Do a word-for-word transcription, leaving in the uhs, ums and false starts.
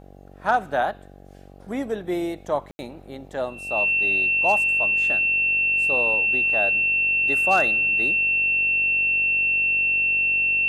have that, we will be talking in terms of the cost function. So, we can define the